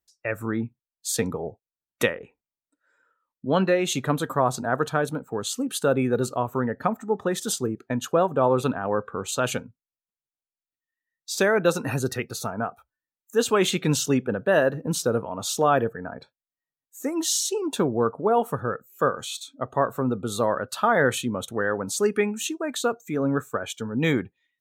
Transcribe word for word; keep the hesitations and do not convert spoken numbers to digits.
every single day. One day, she comes across an advertisement for a sleep study that is offering a comfortable place to sleep and twelve dollars an hour per session. Sarah doesn't hesitate to sign up. This way she can sleep in a bed instead of on a slide every night. Things seem to work well for her at first. Apart from the bizarre attire she must wear when sleeping, she wakes up feeling refreshed and renewed.